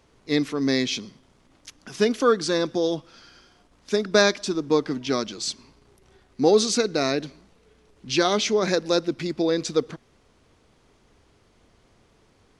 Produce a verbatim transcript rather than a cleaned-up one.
information. Think, for example, think back to the book of Judges. Moses had died. Joshua had led the people into the